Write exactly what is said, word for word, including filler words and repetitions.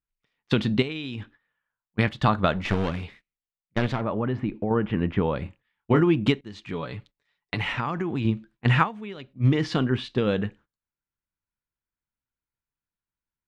So today, we have to talk about joy. We got to talk about what is the origin of joy. Where do we get this joy? And how do we, and how have we like misunderstood